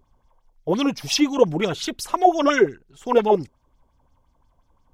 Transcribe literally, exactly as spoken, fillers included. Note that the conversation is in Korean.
오늘은 주식으로 무려 십삼억 원을 손해본